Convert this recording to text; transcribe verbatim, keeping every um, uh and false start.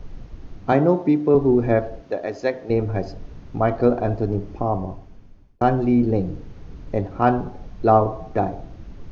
I know people who have the exact name as Michael Anthony Palmer, Tan Lee Leng, and Han Lao Da.